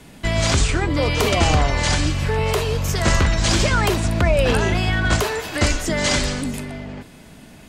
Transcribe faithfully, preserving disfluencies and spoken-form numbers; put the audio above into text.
Triple kill. Killing spree.